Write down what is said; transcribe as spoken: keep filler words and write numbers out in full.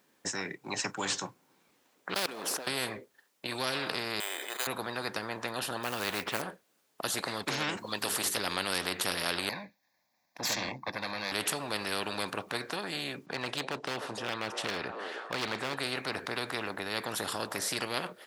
ese, en ese puesto. Claro, está bien. Igual eh, yo te recomiendo que también tengas una mano derecha, así como tú en algún momento fuiste la mano derecha de alguien. Sí. Con una mano derecha, un vendedor, un buen prospecto, y en equipo todo funciona más chévere. Oye, me tengo que ir, pero espero que lo que te haya aconsejado te sirva